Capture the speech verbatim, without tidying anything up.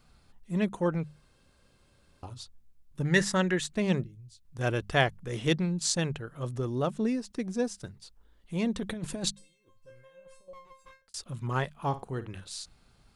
in accordance with the misunderstandings that attack the hidden center of the loveliest existence, and to confess to you the manifold effects of my awkwardness.